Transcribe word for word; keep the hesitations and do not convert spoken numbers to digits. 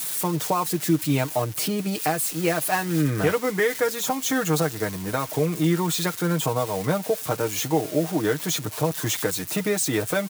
from twelve to two p.m. on T B S E F M. 여러분 매일까지 청취율 조사 기간입니다. 공이로 시작되는 전화가 오면 꼭 받아주시고 오후 열두 시부터 두 시까지 T B S E F M